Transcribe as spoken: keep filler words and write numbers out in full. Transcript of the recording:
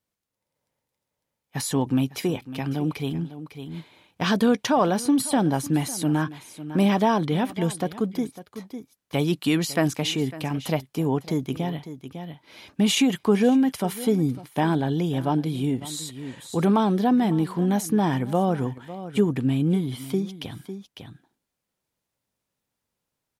Jag såg mig tvekande omkring. Jag hade hört talas om söndagsmässorna, men jag hade aldrig haft lust att gå dit. Jag gick ur Svenska kyrkan trettio år tidigare. Men kyrkorummet var fint med alla levande ljus, och de andra människornas närvaro gjorde mig nyfiken.